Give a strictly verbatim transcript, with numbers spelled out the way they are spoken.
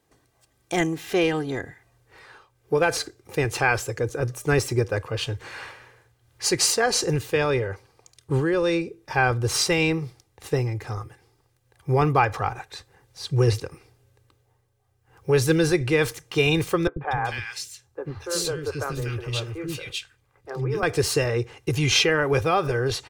and failure? Well, that's fantastic. It's, it's nice to get that question. Success and failure really have the same thing in common. One byproduct. It's wisdom. Wisdom is a gift gained from the past that serves as the foundation of our future. And we like to say, if you share it with others,